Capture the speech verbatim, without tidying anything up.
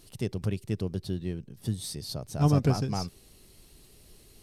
riktigt, och på riktigt då betyder ju fysiskt så att säga. Ja, så att man, man